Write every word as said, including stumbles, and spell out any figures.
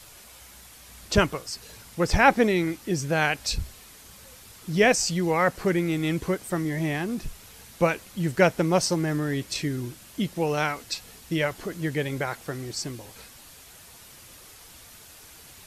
tempos. What's happening is that, yes, you are putting in input from your hand, but you've got the muscle memory to equal out the output you're getting back from your cymbal.